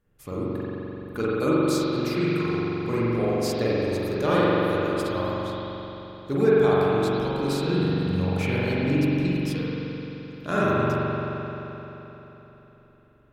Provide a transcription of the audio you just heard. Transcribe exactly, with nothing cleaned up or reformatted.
Folk, good oats and treacle were important staples of the diet at those times. The word packing was a popular synonym in Yorkshire and it means pizza. And